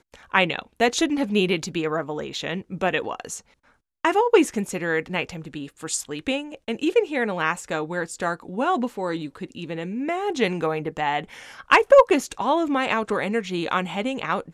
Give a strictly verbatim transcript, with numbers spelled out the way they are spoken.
I know, that shouldn't have needed to be a revelation, but it was. I've always considered nighttime to be for sleeping, and even here in Alaska, where it's dark well before you could even imagine going to bed, I focused all of my outdoor energy on heading out